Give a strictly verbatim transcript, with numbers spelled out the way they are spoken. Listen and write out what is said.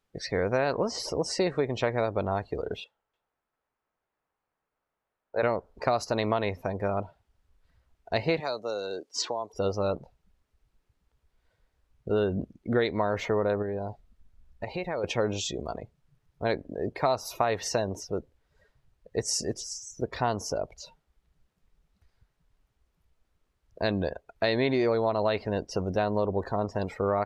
Takes care of that. Let's let's see if we can check out the binoculars. They don't cost any money, thank God. I hate how the swamp does that. The Great Marsh or whatever, yeah. I hate how it charges you money. It, it costs five cents, but it's it's the concept. And I immediately want to liken it to the downloadable content for